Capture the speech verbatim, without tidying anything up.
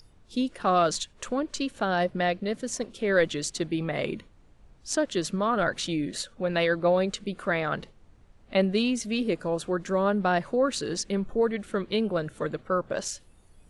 He caused twenty-five magnificent carriages to be made, such as monarchs use when they are going to be crowned, and these vehicles were drawn by horses imported from England for the purpose.